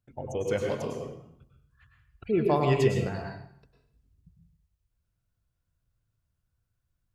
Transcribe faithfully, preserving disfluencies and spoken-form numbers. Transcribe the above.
好做最好做的，配方也简单。